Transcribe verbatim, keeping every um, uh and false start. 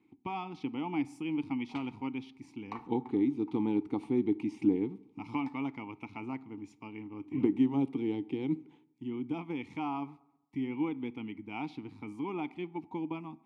פר שביום ה-עשרים וחמישה לחודש כסלו. אוקיי, זאת אומרת קפה בכסלו. נכון, כל הכבוד, אתה חזק במספרים ואותיות. בגימטריה, כן. יהודה ואחיו תיארו את בית המקדש וחזרו להקריב בו קורבנות.